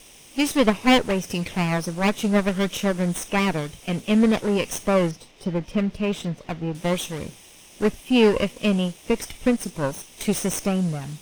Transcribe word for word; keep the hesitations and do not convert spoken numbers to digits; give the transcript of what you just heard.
His were the heart-racing trials of watching over her children scattered and imminently exposed to the temptations of the adversary, with few, if any, fixed principles to sustain them.